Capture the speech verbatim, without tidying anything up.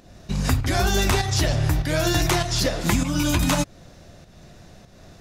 Girl, look at ya, girl, look at ya. You look like